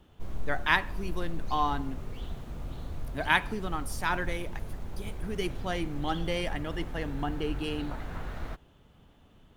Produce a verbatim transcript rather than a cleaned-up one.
They're at Cleveland on they're at Cleveland on Saturday. I forget who they play Monday. I know they play a Monday game.